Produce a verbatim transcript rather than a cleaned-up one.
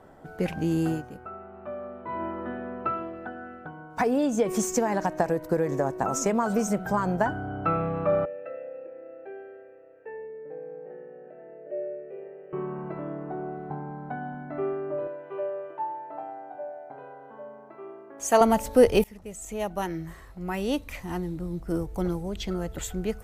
берди. Поэзия фестивалі катары өткөрөлдү деп атабыз. Эми ал биздин планда. Саламатсызбы, эфирде Сыябан маек, анын бүгүнкү коногу Чыныбай Турсунбек